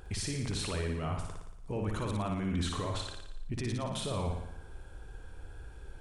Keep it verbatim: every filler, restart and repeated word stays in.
It seemed to slay in wrath, or because my mood is crossed. It is not so.